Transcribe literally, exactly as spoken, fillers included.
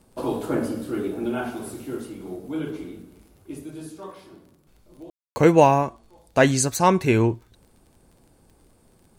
Article twenty-three and the National Security Law will achieve is the destruction of all. 佢話第二十三條